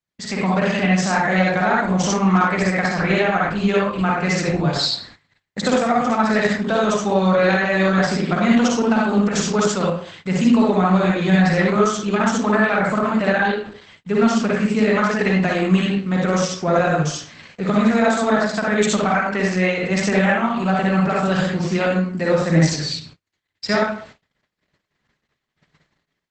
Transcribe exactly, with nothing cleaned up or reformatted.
que convergen en esa calle Alcalá, como son Marqués de Casarriera, Barquillo y Marqués de Cubas. Estos trabajos van a ser ejecutados por el área de obras y equipamientos, cuentan con un presupuesto de cinco coma nueve millones de euros y van a suponer la reforma integral de una superficie de más de treinta y un mil metros cuadrados. El comienzo de las obras está previsto para antes de, de este verano y va a tener un plazo de ejecución de doce meses. Se va